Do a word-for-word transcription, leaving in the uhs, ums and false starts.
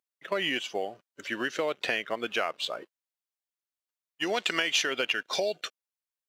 Quite useful if you refill a tank on the job site. You want to make sure that your cold